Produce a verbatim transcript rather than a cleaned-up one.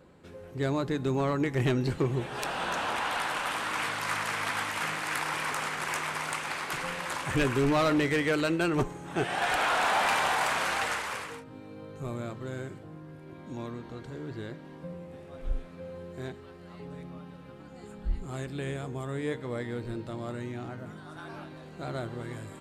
જેમાંથી ધુમાડો નીકળે એમ જોવું. અને ધુમાડો નીકળી ગયો લંડનમાં. તો હવે આપણે મોડું તો થયું છે હે. હા, એટલે અમારો એક વાગ્યો છે ને તમારે અહીંયા સાડા આઠ વાગ્યા છે.